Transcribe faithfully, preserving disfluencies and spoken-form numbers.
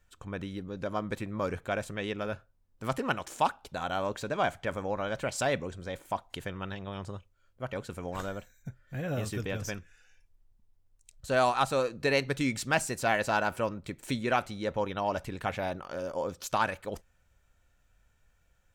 komedi, det var betydligt mörkare som jag gillade. Det var till och med något fuck där också, det var jag förvånad. Jag tror det är Cyborg som säger fuck i filmen en gång och sådär. Det var jag också förvånad över. I en superhjältefilm. Så ja, alltså det rent betygsmässigt så är det så här från typ fyra av tio på originalet till kanske en uh, stark åtta.